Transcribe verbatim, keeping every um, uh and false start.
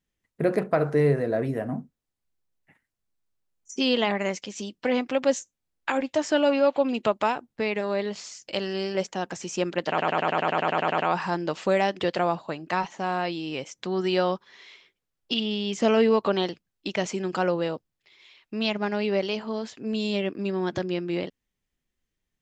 Creo que es parte de la vida, ¿no? Sí, la verdad es que sí. Por ejemplo, pues ahorita solo vivo con mi papá, pero él, es- él está casi siempre tra- tra- tra- tra- tra- tra- tra- trabajando fuera. Yo trabajo en casa y estudio y solo vivo con él y casi nunca lo veo. Mi hermano vive lejos, mi, her- mi mamá también vive